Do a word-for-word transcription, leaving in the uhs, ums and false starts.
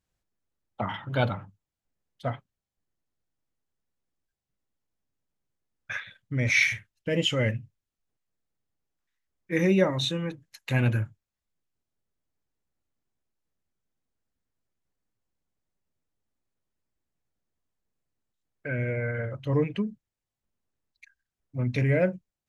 صح جدع. صح. ماشي، تاني سؤال. ايه هي عاصمة كندا؟ آه، تورونتو، مونتريال،